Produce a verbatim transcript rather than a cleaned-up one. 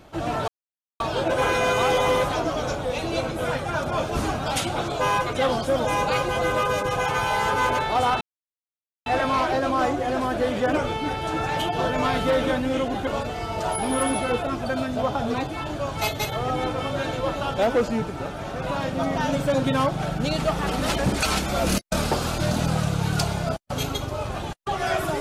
Voilà. Élément, élément yi, élément G I G N. Élément G I G N ñu ngi regroupé. Ñu ngi regroupé sànq dem nañu wax ak ñoom. daa ko si YouTube. ñu ngi seen ginnaaw. ñu ngi doxal.